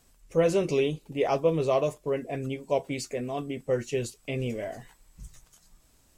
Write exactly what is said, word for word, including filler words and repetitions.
Presently, the album is out of print and new copies cannot be purchased anywhere.